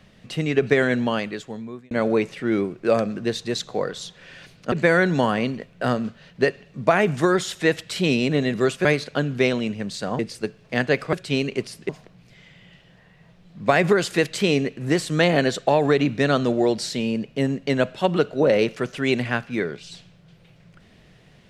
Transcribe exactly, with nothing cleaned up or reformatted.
Continue to bear in mind as we're moving our way through um, this discourse. Uh, bear in mind um, that by verse fifteen, and in verse Christ unveiling himself, it's the Antichrist fifteen, it's by verse fifteen, this man has already been on the world scene in, in a public way for three and a half years.